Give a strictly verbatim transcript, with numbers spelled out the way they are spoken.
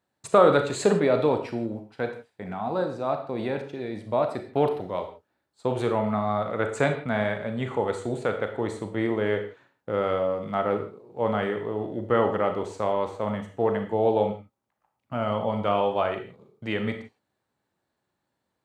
Stavio da će Srbija doći u četvrtfinale zato jer će izbaciti Portugal. S obzirom na recentne njihove susrete koji su bili e, na, onaj, u Beogradu sa, sa onim spornim golom, e, onda ovaj, gdje je Mit